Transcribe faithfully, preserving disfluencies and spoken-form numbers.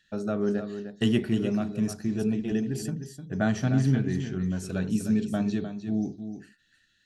Biraz daha böyle Ege kıyılarına, Akdeniz kıyılarına gelebilirsin. E ben şu an İzmir'de yaşıyorum mesela. İzmir bence bu